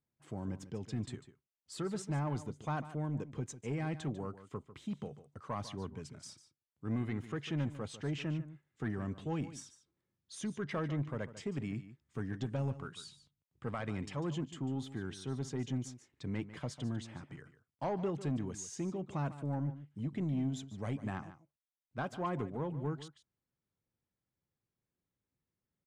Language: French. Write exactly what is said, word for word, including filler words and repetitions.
platform it's built into. ServiceNow is the platform that puts A I to work for people across your business, removing friction and frustration for your employees, supercharging productivity for your developers, providing intelligent tools for your service agents to make customers happier, all built into a single platform you can use right now. That's why the world works